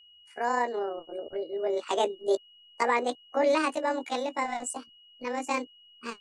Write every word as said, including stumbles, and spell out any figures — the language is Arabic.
فران والحاجات دي. طبعا دي كلها هتبقى مكلفة، بس احنا مثلا